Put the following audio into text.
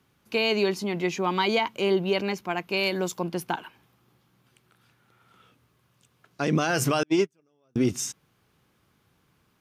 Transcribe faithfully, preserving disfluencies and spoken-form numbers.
que dio el señor Joshua Maya el viernes para que los contestaran. ¿Hay más bad beats o no bad beats?